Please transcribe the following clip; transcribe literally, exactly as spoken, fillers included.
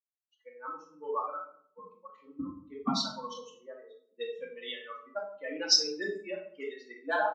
generamos un nuevo grado. Porque, por ejemplo, ¿qué pasa con los auxiliares de enfermería en el hospital? Que hay una sentencia que les declara